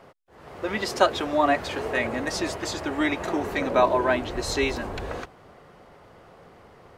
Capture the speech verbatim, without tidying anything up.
Let me just touch on one extra thing, and this is this is the really cool thing about our range this season.